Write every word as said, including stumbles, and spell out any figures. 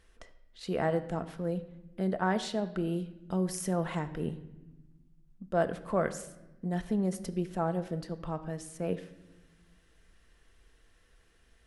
she added thoughtfully, and I shall be, oh, so happy. But, of course, nothing is to be thought of until Papa is safe.